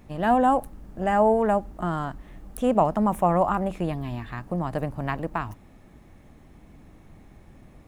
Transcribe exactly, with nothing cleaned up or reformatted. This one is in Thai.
แล้วแล้วแล้วแล้วที่บอกว่าต้องมา follow up นี่คือยังไงอะคะคุณหมอจะเป็นคนนัดหรือเปล่า